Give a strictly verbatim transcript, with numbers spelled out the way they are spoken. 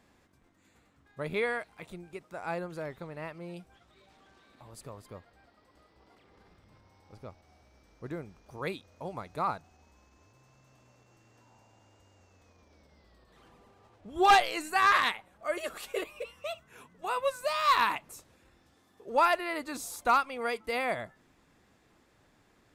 Right here, I can get the items that are coming at me. Oh, let's go, let's go. Let's go. We're doing great. Oh my god. What is that? Are you kidding me? What was that? Why did it just stop me right there?